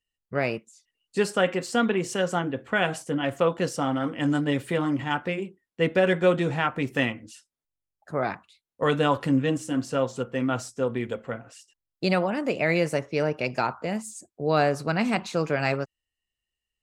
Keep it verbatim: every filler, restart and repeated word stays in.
Right. Just like if somebody says I'm depressed and I focus on them and then they're feeling happy, they better go do happy things. Correct. Or they'll convince themselves that they must still be depressed. You know, one of the areas I feel like I got this was when I had children, I was